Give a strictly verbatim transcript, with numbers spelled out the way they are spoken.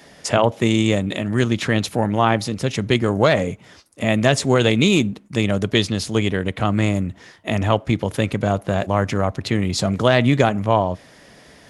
it's healthy and, and really transform lives in such a bigger way. And that's where they need the, you know, the business leader to come in and help people think about that larger opportunity. So I'm glad you got involved.